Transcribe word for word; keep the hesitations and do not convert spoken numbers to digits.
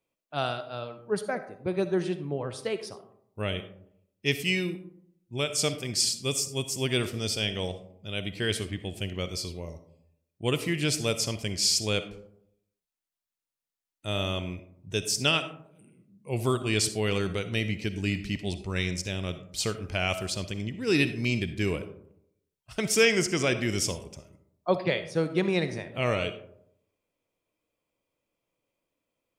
uh, uh, respected because there's just more stakes on it. Right. If you let something, let's let's look at it from this angle, and I'd be curious what people think about this as well. What if you just let something slip um, that's not overtly a spoiler, but maybe could lead people's brains down a certain path or something, and you really didn't mean to do it? I'm saying this because I do this all the time. Okay, so give me an example. All right.